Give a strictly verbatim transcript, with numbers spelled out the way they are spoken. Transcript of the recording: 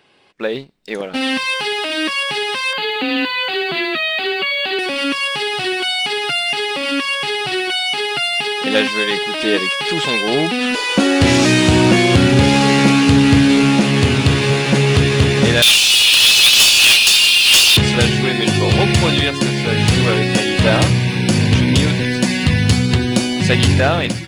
play, et voilà. Et là, je vais l'écouter avec tout son groupe. Et là, ça va jouer, mais je vais reproduire ce que ça joue avec ma guitare. Je mute sa guitare et